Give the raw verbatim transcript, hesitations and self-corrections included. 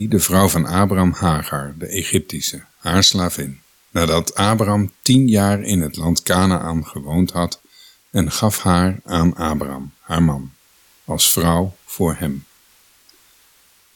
de vrouw van Abraham Hagar, de Egyptische, haar slavin, nadat Abraham tien jaar in het land Kanaan gewoond had, en gaf haar aan Abraham, haar man, als vrouw voor hem.